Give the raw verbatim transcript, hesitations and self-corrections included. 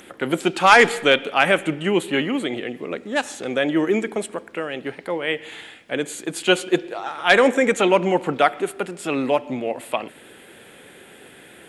Okay, with the types that I have deduced you're using here, and you go like, yes, and then you're in the constructor and you hack away, and it's it's just, it, I don't think it's a lot more productive, but it's a lot more fun.